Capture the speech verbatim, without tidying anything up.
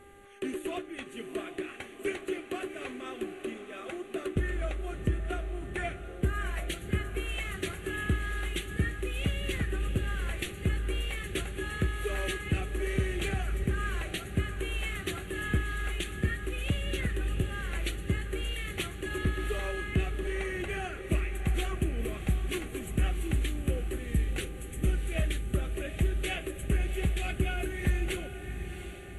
E sobe devagar, se te bata maluquinha, o também eu vou te dar porque. Ai, o trapinha não dói, o trapinha não dói, o trapinha não dói. Só o trapinha. Ai, o trapinha não dói, o trapinha não dói, o trapinha não dói. Só o trapinha. Vai, vamos, nos braços do ombrinho, naquele pra frente desce, vem devagarinho.